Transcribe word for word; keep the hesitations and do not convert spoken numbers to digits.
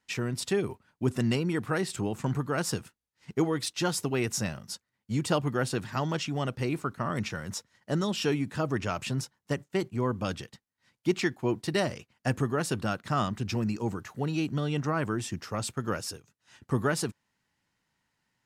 insurance too, with the Name Your Price tool from Progressive. It works just the way it sounds. You tell Progressive how much you want to pay for car insurance, and they'll show you coverage options that fit your budget. Get your quote today at Progressive dot com to join the over twenty-eight million drivers who trust Progressive. Progressive.